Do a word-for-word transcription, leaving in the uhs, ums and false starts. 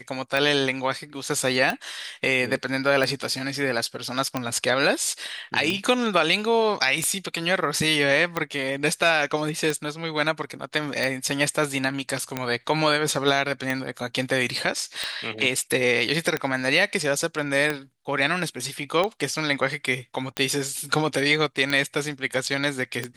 como tal el lenguaje que usas allá, eh, Sí. dependiendo de las situaciones y de las personas con las que hablas. Ujú. Ahí con el Duolingo, ahí sí, pequeño errorcillo, ¿eh? Porque en esta, como dices, no es muy buena porque no te eh, enseña estas dinámicas como de cómo debes hablar dependiendo de con quién te dirijas. Ujú. Este, yo sí te recomendaría que si vas a aprender coreano en específico, que es un lenguaje que, como te dices, como te digo, tiene estas implicaciones de que